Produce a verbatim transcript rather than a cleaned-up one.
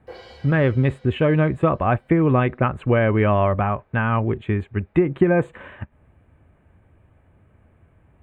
May have missed the show notes up, but I feel like that's where we are about now, which is ridiculous.